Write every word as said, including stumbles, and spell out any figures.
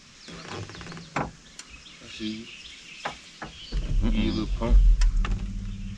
I see you. Mm-mm. You little punk.